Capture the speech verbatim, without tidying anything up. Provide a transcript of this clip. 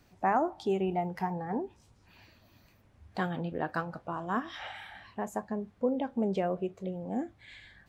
Pel kiri dan kanan. Tangan di belakang kepala. Rasakan pundak menjauhi telinga.